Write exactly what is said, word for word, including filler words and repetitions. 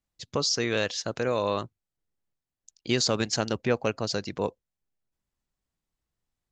Risposta diversa, però io sto pensando più a qualcosa tipo